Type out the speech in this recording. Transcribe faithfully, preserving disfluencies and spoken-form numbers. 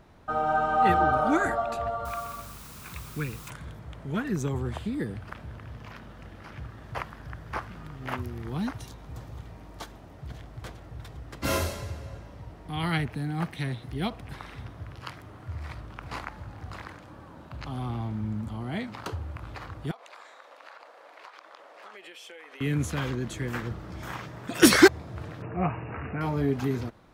It worked! Wait, what is over here? What? All right then, okay, yep. Um, all right, yep. Let me just show you the inside of the trailer. Oh, hallelujah, Jesus.